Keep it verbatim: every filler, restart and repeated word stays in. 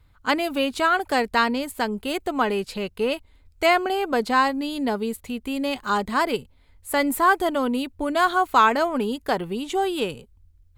અને વેચાણકર્તાને સંકેત મળે છે કે તેમણે બજારની નવી સ્થિતિને આધારે સંસાધનોની પુનઃફાળવણી કરવી જોઈએ.